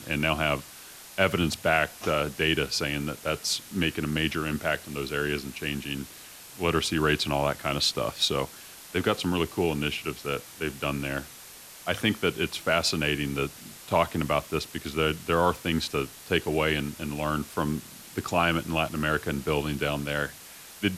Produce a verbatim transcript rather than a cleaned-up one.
and now have evidence-backed uh, data saying that that's making a major impact in those areas and changing literacy rates and all that kind of stuff. So they've got some really cool initiatives that they've done there. I think that it's fascinating that talking about this because there there are things to take away and, and learn from the climate in Latin America and building down there. The